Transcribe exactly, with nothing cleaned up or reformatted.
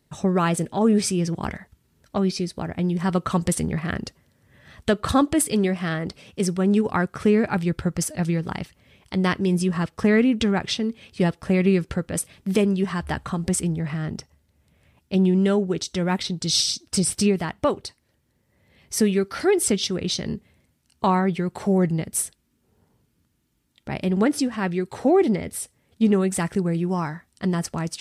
horizon, all you see is water. All you see is water, and you have a compass in your hand. The compass in your hand is when you are clear of your purpose of your life. And that means you have clarity of direction, you have clarity of purpose, then you have that compass in your hand. And you know which direction to, sh- to steer that boat. So your current situation are your coordinates. Right? And once you have your coordinates, you know exactly where you are. And that's why it's